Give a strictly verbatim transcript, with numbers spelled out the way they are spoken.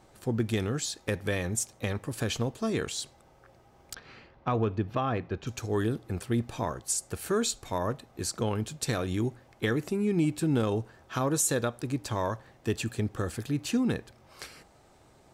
for beginners, advanced, and professional players. I will divide the tutorial in three parts. The first part is going to tell you everything you need to know how to set up the guitar that you can perfectly tune it.